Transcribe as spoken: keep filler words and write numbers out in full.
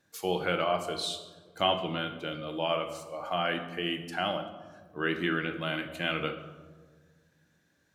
full head office complement and a lot of uh, high paid talent right here in Atlantic Canada.